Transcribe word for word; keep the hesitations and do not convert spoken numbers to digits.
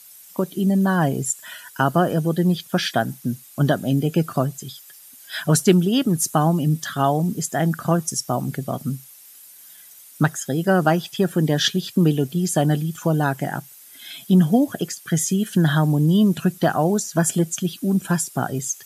Gott ihnen nahe ist, aber er wurde nicht verstanden und am Ende gekreuzigt. Aus dem Lebensbaum im Traum ist ein Kreuzesbaum geworden. Max Reger weicht hier von der schlichten Melodie seiner Liedvorlage ab. In hochexpressiven Harmonien drückt er aus, was letztlich unfassbar ist.